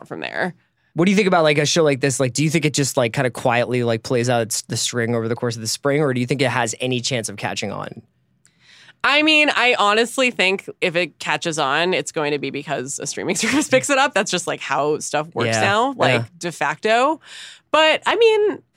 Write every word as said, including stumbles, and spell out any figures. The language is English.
from there. What do you think about like a show like this? Like, do you think it just like kind of quietly like plays out the string over the course of the spring, or do you think it has any chance of catching on? I mean, I honestly think if it catches on, it's going to be because a streaming service picks it up. That's just like how stuff works yeah. now, like yeah. de facto. But I mean,